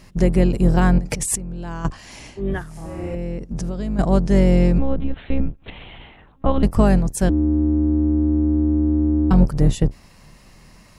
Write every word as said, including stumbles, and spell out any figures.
דגל איראן כסמלה. נכון. דברים מאוד מאוד יפים. אורלי כהן עוצר המוקדשת.